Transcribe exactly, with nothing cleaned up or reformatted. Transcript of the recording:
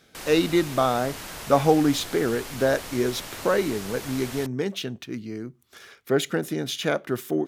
aided by the Holy Spirit that is praying. Let me again mention to you First Corinthians chapter four,